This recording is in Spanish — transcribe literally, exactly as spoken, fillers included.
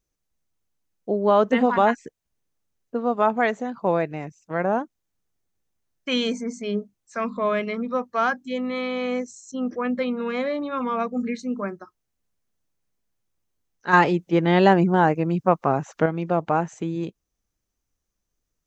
Wow, tus papás, tus papás parecen jóvenes, ¿verdad? Sí, sí, sí, son jóvenes. Mi papá tiene cincuenta y nueve y mi mamá va a cumplir cincuenta. Ah, y tienen la misma edad que mis papás, pero mi papá sí,